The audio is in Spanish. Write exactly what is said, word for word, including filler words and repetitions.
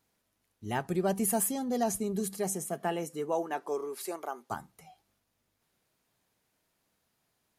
La privatización de las industrias estatales llevó a una corrupción rampante.